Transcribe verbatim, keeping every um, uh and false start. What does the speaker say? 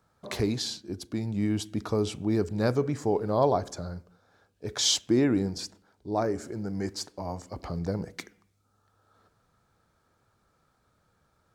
case, it's been used because we have never before in our lifetime experienced life in the midst of a pandemic.